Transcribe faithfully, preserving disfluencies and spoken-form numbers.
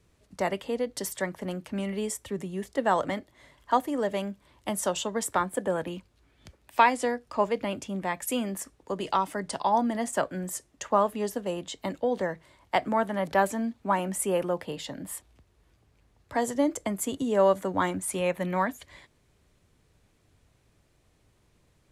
dedicated to strengthening communities through the youth development, healthy living, and social responsibility, Pfizer COVID nineteen vaccines will be offered to all Minnesotans twelve years of age and older at more than a dozen Y M C A locations. President and C E O of the Y M C A of the North,